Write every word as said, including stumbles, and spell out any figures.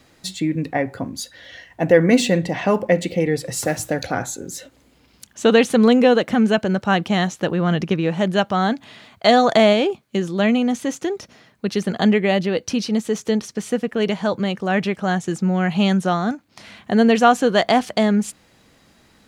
student outcomes, and their mission to help educators assess their classes. So there's some lingo that comes up in the podcast that we wanted to give you a heads up on. L A is Learning Assistant, which is an undergraduate teaching assistant specifically to help make larger classes more hands-on. And then there's also the F M